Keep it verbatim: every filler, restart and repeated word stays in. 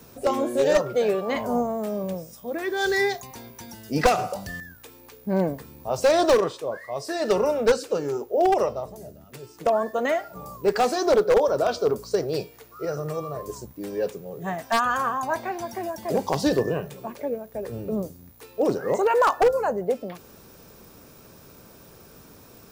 損するっていうね、うん、それがねいかんと、うん、稼いどる人は稼いどるんですというオーラ出さなきゃダメですよ。ドーンとね、うん、で稼いどるってオーラ出しとるくせにいやそんなことないですっていうやつもおる、はい、ああ分かる分かる分かる。稼いどるじゃないの。分かる分かる、うんうん、おるじゃろ。それはまあオーラで出てます。